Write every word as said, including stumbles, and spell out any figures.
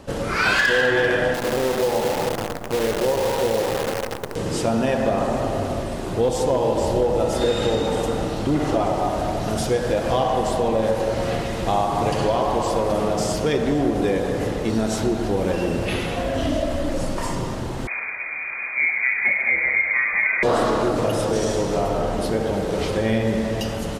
a to je prvo koje je Gospod sa neba poslao svoga Svetog Duha na svete apostole, a preko apostola na sve ljude i na svu tvorevinu. Duha Svetoga u svetom krštenju